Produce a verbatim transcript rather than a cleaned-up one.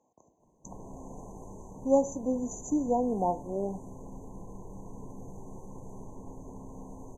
Я себя вести я не могу.